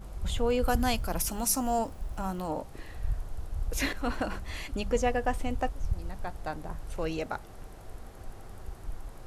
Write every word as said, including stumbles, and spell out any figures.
お醤油がないからそもそもあの肉じゃがが選択肢になかったんだ、そういえば。